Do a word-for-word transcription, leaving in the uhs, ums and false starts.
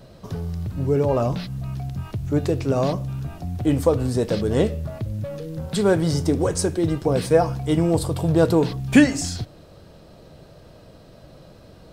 Ou alors là, peut-être là. Et une fois que vous êtes abonné, tu vas visiter whatsapp ellie point F R et nous on se retrouve bientôt. Peace!